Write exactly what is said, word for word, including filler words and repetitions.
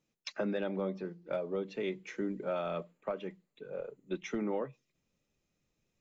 and then I'm going to uh, rotate true uh, project uh, the true north